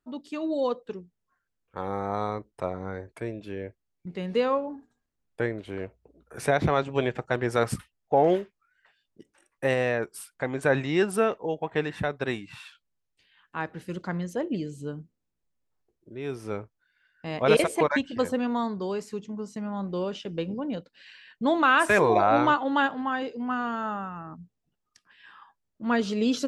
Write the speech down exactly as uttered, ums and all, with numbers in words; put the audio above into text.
do que o outro, Ah, tá, entendi. entendeu? Entendi. Você acha mais bonita a camisa com é, camisa lisa ou com aquele xadrez? Ah, eu prefiro camisa lisa. Lisa? É, Olha essa esse cor aqui que aqui. você me mandou, esse último que você me mandou, achei bem bonito. No Sei máximo, lá. uma, uma, uma, uma, umas listas